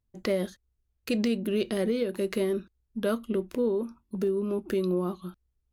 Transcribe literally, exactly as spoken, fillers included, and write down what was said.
tek ki digri aryo keken dok lupu obi umo piny woko.